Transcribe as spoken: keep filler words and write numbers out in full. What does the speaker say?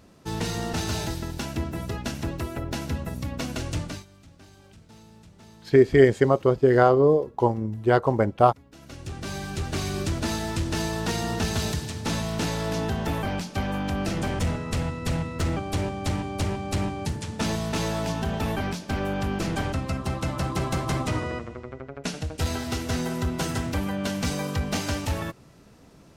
Sí, sí, encima tú has llegado con, ya con ventaja.